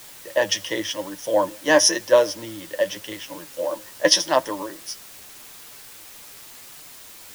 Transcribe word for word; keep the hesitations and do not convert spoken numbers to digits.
educational reform. Yes, it does need educational reform. That's just not the roots.